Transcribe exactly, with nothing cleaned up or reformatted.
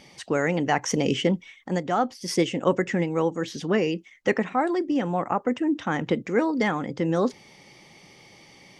squaring and vaccination, and the Dobbs decision overturning Roe versus Wade, there could hardly be a more opportune time to drill down into Mills'